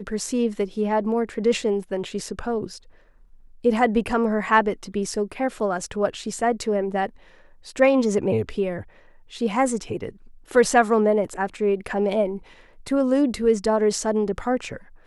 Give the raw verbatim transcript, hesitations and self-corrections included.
to perceive that he had more traditions than she supposed. It had become her habit to be so careful as to what she said to him that, strange as it may appear, she hesitated, for several minutes after he had come in, to allude to his daughter's sudden departure.